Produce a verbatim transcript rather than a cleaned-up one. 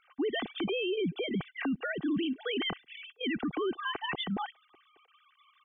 With us today is Dennis, who personally played us in a proposed live action line.